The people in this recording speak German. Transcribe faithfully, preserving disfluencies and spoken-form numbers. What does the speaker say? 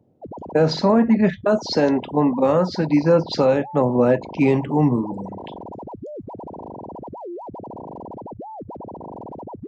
Das heutige Stadtzentrum war zu dieser Zeit noch weitgehend unbewohnt.